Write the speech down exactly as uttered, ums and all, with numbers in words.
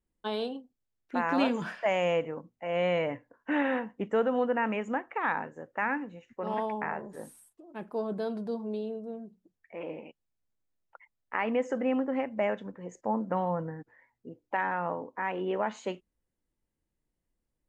hein? Pro Fala clima. sério. É. E todo mundo na mesma casa, tá? A gente ficou numa casa. Nossa, acordando, dormindo. É. Aí minha sobrinha é muito rebelde, muito respondona e tal. Aí eu achei